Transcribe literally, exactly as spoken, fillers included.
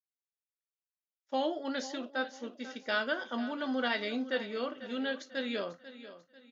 Fou una ciutat fortificada amb una muralla interior i una exterior.